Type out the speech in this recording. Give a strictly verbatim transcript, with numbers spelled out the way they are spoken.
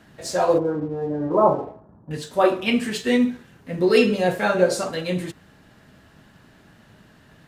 It's celebrated at every level. And it's quite interesting, and believe me, I found out something interesting.